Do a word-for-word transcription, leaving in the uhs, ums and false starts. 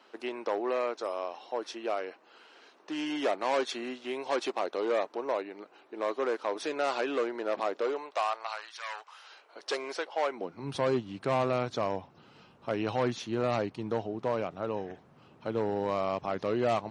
見到咧就開始曳，啲人開始已經開始排隊啦。本來原原來佢哋頭先咧喺裏面啊排隊，咁但係就正式開門，咁所以而家咧就係開始啦，係見到好多人喺度喺度誒排隊啊。